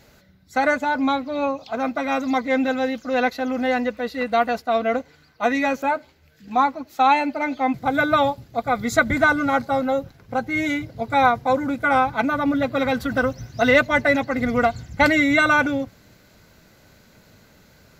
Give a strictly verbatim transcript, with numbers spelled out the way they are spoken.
సరే సార్ మాకు అదంతా కాదు, మాకేం తెలియదు, ఇప్పుడు ఎలక్షన్లు ఉన్నాయి అని చెప్పేసి దాటేస్తా ఉన్నాడు. అది కాదు సార్, మాకు సాయంత్రం పల్లెల్లో ఒక విష బీజాలు నాటుతా ఉన్నారు. ప్రతి ఒక పౌరుడు ఇక్కడ అన్నదమ్ములు లెక్కలు కలిసి ఉంటారు, వాళ్ళు ఏ పార్టీ అయినప్పటికీ కూడా. కానీ ఇవాళ